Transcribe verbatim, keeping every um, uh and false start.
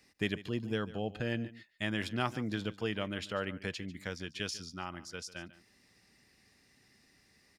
They depleted their bullpen, and there's nothing to deplete on their starting pitching because it just is non-existent.